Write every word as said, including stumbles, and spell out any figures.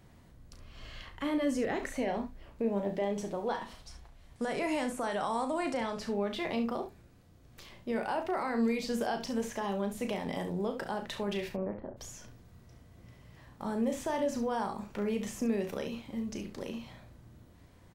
And as you exhale, we want to bend to the left. Let your hand slide all the way down towards your ankle. Your upper arm reaches up to the sky once again and look up towards your fingertips. On this side as well, breathe smoothly and deeply.